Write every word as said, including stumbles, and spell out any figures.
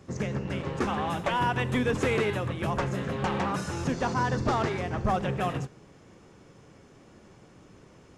It's getting in his car, driving to the city, though the office is a bar. Took to hide his body and a project on his